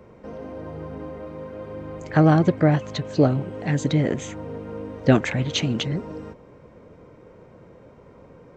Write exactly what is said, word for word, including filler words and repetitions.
Allow the breath to flow as it is. Don't try to change it.